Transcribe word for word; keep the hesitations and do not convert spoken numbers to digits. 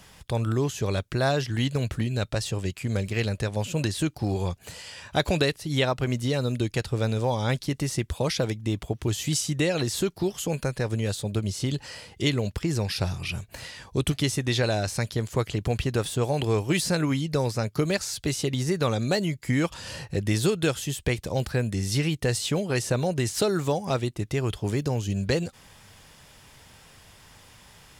Tant de l'eau sur la plage, lui non plus n'a pas survécu malgré l'intervention des secours. À Condette, hier après-midi, un homme de quatre-vingt-neuf ans a inquiété ses proches avec des propos suicidaires. Les secours sont intervenus à son domicile et l'ont pris en charge. Au Touquet, c'est déjà la cinquième fois que les pompiers doivent se rendre rue Saint-Louis dans un commerce spécialisé dans la manucure. Des odeurs suspectes entraînent des irritations. Récemment, des solvants avaient été retrouvés dans une benne